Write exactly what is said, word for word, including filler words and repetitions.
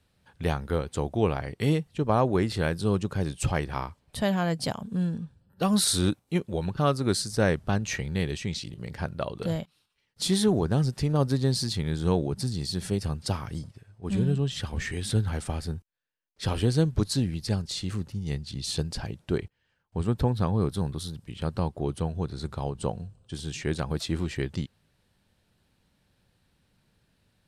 两个走过来，哎，就把他围起来之后就开始踹他，踹他的脚。嗯，当时因为我们看到这个是在班群内的讯息里面看到的，对。其实我当时听到这件事情的时候，我自己是非常诧异的。我觉得说小学生还发生，嗯、小学生不至于这样欺负低年级生才对。我说通常会有这种都是比较到国中或者是高中，就是学长会欺负学弟。